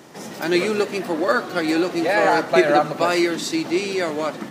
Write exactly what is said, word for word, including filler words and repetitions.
And are you looking for work? Are you looking yeah, for people to buy your C D or what?